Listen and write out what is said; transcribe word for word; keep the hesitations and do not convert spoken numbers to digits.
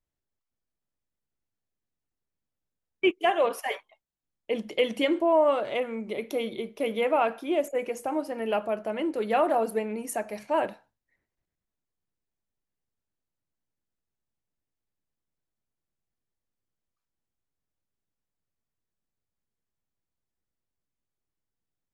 Sí, claro, o sea, el, el tiempo em, que, que lleva aquí es de que estamos en el apartamento y ahora os venís a quejar.